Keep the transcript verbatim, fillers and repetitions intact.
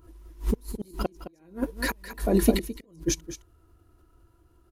mussten die Brasilianer keine Qualifikation bestreiten.